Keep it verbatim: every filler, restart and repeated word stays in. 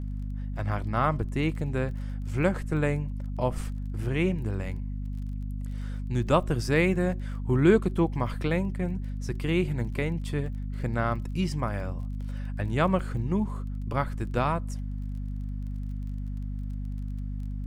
En haar naam betekende vluchteling of vreemdeling. Nu dat terzijde, hoe leuk het ook mag klinken, ze kregen een kindje genaamd Ismaël. En jammer genoeg bracht de daad